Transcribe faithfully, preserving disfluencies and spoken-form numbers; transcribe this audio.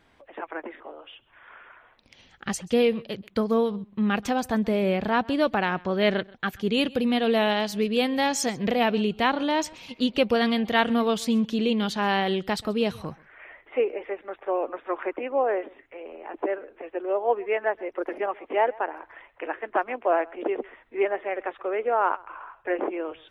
San Francisco dos. Así que eh, todo marcha bastante rápido para poder adquirir primero las viviendas, rehabilitarlas y que puedan entrar nuevos inquilinos al casco viejo. Sí, ese es nuestro nuestro objetivo, es eh, hacer desde luego viviendas de protección oficial para que la gente también pueda adquirir viviendas en el casco viejo a, a precios